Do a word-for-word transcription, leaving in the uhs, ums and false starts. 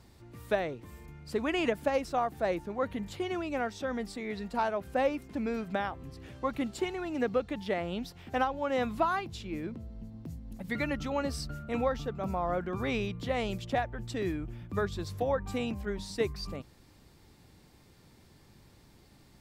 faith. See, we need to face our faith, and we're continuing in our sermon series entitled Faith to Move Mountains. We're continuing in the book of James, and I want to invite you, if you're going to join us in worship tomorrow, to read James chapter two, verses fourteen through sixteen.